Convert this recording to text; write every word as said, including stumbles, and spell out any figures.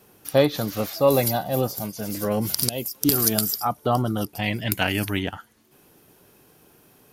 Patients with Zollinger-Ellison syndrome may experience abdominal pain and diarrhea.